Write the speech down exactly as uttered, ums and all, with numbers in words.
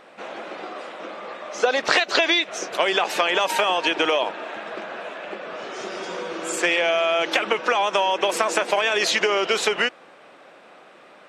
Ça allait très très vite. Oh, il a faim, il a faim, Didier Delors. C'est euh, calme plat hein, dans, dans Saint-Symphorien à l'issue de, de ce but.